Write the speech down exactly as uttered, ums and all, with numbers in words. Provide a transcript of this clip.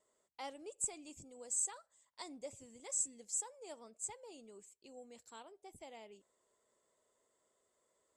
Armi d tallit n wass-a anda tedla s llebsa-nniḍen d tamaynut, iwumi qqaren tatrarit.